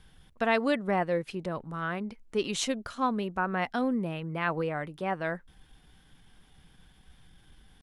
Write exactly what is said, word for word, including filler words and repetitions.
But I would rather, if you don't mind, that you should call me by my own name now we are together.